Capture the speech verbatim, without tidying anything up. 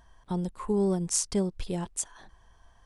on the cool and still piazza.